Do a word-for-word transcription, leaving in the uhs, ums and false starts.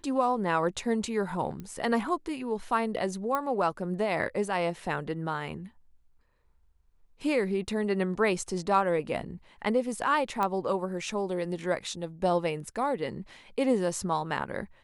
You all now return to your homes, and I hope that you will find as warm a welcome there as I have found in mine." Here he turned and embraced his daughter again, and if his eye travelled over her shoulder in the direction of Belvane's garden, it is a small matter,